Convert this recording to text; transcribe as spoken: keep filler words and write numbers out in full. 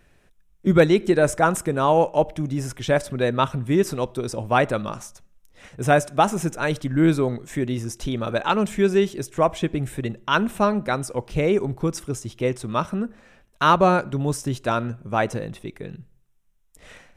überleg dir das ganz genau, ob du dieses Geschäftsmodell machen willst und ob du es auch weitermachst. Das heißt, was ist jetzt eigentlich die Lösung für dieses Thema? Weil an und für sich ist Dropshipping für den Anfang ganz okay, um kurzfristig Geld zu machen, aber du musst dich dann weiterentwickeln.